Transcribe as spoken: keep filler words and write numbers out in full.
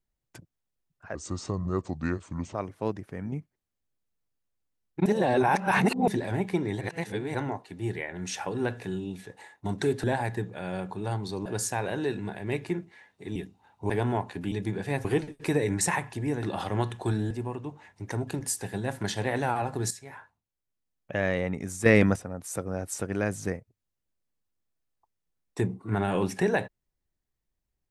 حاسسها ان هي تضييع فلوس على الفاضي، فاهمني؟ لا لا، هنبقى في الاماكن اللي هتلاقي فيها تجمع كبير، يعني مش هقول لك الف- منطقه لا هتبقى كلها مظلمه، بس على الاقل الاماكن اللي هو تجمع كبير اللي بيبقى فيها. غير كده المساحه الكبيره، الاهرامات كل دي برضو انت ممكن تستغلها في مشاريع لها علاقه بالسياحه. آه يعني ازاي مثلا هتستغلها هتستغلها ازاي؟ تب... ما انا قلت لك